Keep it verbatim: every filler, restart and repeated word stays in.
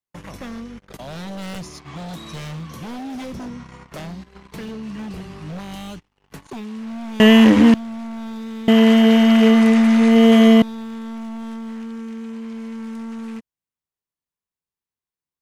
Kalas bata yungyabu mat